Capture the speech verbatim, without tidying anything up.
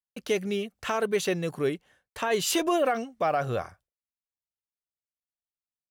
बे केकनि थार बेसेननिख्रुइ थाइसेबो रां बारा होआ!